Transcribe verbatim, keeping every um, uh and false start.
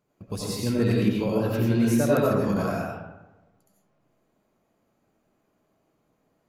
la posición del equipo al finalizar la temporada.